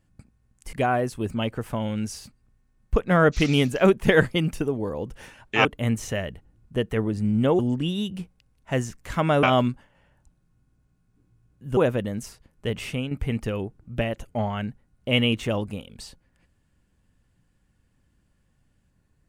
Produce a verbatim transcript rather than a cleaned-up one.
two guys with microphones putting our opinions out there into the world, yep. out and said that there was no league has come out um the evidence that Shane Pinto bet on N H L games.